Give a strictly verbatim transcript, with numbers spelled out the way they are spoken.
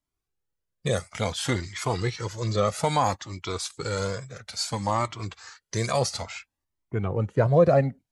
Ja, Klaus, schön. Ich freue mich auf unser Format und das, äh, das Format und den Austausch. Genau. Und wir haben heute einen